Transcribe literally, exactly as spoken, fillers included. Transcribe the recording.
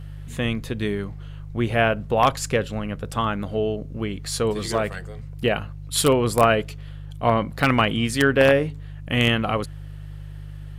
thing to do. We had block scheduling at the time the whole week, so it Did was you go like to Franklin? Yeah, so it was like um, kind of my easier day, and I was